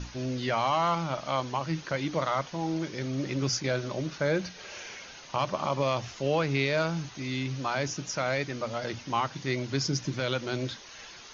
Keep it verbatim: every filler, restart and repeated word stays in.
Ja, äh, mache ich K I-Beratung im industriellen Umfeld, habe aber vorher die meiste Zeit im Bereich Marketing, Business Development